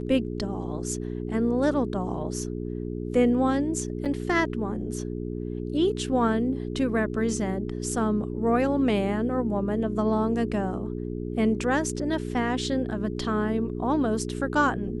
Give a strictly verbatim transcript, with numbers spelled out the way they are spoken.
big dolls and little dolls, thin ones and fat ones, each one to represent some royal man or woman of the long ago, and dressed in a fashion of a time almost forgotten.